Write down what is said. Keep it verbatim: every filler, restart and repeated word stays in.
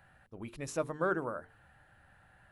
The weakness of a murderer.